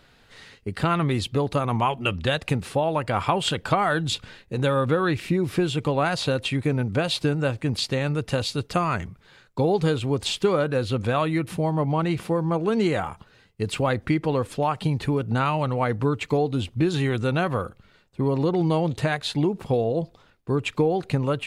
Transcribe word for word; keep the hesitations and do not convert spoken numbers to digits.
Economies built on a mountain of debt can fall like a house of cards, and there are very few physical assets you can invest in that can stand the test of time. Gold has withstood as a valued form of money for millennia. It's why people are flocking to it now and why Birch Gold is busier than ever. Through a little-known tax loophole, Birch Gold can let